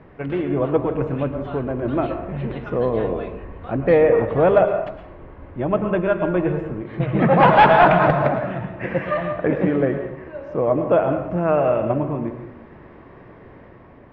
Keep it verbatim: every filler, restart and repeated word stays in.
అండి ఇది వంద కోట్ల సినిమా చూసుకోండి అని అన్నా. సో అంటే ఒకవేళ యమతం దగ్గర తొంభై చేసేస్తుంది ఐ ఫీల్ లైక్. సో అంత అంత నమ్మకం ఉంది.